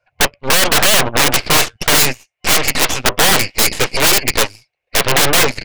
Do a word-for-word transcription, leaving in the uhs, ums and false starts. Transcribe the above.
lo and behold, one of the first times, times he touches the body, he says, eat it because everyone knows